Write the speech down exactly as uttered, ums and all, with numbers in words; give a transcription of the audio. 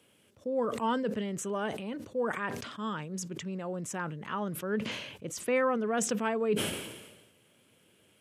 Poor on the peninsula and poor at times between Owen Sound and Allenford. It's fair on the rest of Highway